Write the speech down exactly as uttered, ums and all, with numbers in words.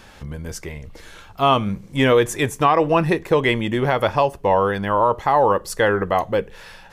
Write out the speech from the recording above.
in this game. Um, you know, it's it's not a one-hit kill game. You do have a health bar, and there are power-ups scattered about, but